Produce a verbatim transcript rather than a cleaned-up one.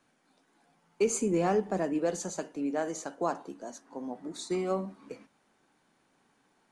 Es ideal para diversas actividades acuáticas como buceo,